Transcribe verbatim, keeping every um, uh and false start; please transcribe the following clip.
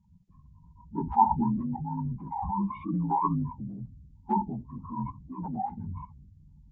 The Parkway includes the High City Riding School, football pitchers, and orchids.